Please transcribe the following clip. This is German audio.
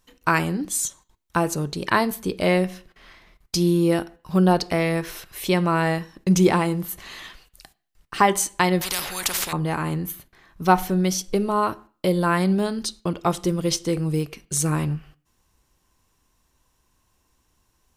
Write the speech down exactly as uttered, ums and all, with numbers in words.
eins, also die eins, die elf, die hundertelf, viermal die eins, halt eine wiederholte Form der eins, war für mich immer Alignment und auf dem richtigen Weg sein.